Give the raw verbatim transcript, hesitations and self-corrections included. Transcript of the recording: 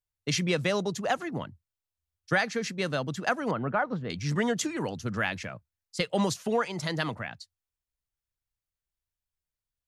They should be available to everyone. Drag shows should be available to everyone, regardless of age. You should bring your two-year-old to a drag show. Say almost four in ten Democrats.